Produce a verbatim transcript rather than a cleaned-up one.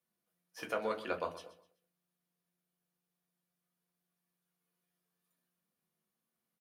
C'est à moi qu'il appartient.